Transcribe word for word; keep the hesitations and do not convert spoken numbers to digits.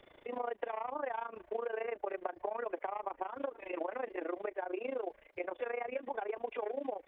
de trabajo, ya pude ver por el balcón lo que estaba pasando, que bueno, el derrumbe que ha habido, que no se veía bien porque había mucho humo